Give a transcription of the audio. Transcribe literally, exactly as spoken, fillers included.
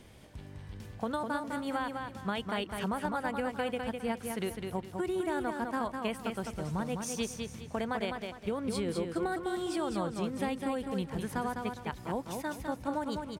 この番組は毎回様々な業界で活躍するトップリーダーの方をゲストとしてお招きし、これまでよんじゅうろくまんにん以上の人材教育に携わってきた青木さんとともに、